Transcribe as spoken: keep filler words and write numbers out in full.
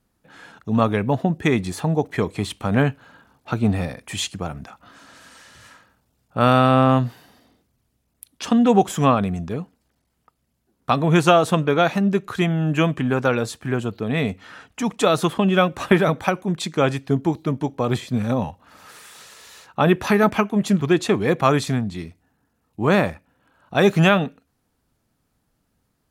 음악 앨범 홈페이지 선곡표 게시판을 확인해 주시기 바랍니다. 아, 천도복숭아님인데요. 방금 회사 선배가 핸드크림 좀 빌려달라서 빌려줬더니 쭉 짜서 손이랑 팔이랑 팔꿈치까지 듬뿍듬뿍 바르시네요. 아니 팔이랑 팔꿈치는 도대체 왜 바르시는지. 왜? 아예 그냥